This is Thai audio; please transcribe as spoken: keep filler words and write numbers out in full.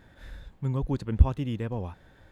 มึงว่ากูจะเป็นพ่อที่ดีได้ป่าววะ